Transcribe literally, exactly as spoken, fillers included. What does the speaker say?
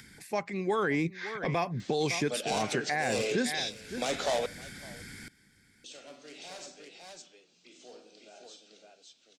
fucking worry about bullshit sponsored ads. This, this my call. Mister Humphrey has been, has been before the Nevada Supreme